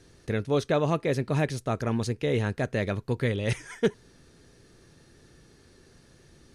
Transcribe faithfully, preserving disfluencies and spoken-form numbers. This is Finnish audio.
Teidän nyt voisi käydä hakemaan sen kahdeksansataa grammasen keihään käteen ja käydä kokeilemaan.